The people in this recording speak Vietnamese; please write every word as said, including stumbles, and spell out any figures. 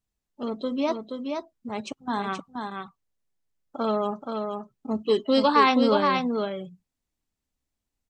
Ờ, tôi biết, ờ, tôi biết. Nói chung Nói là chung là ờ, ờ, ờ, tụi tôi có tụi hai tôi có người. hai người.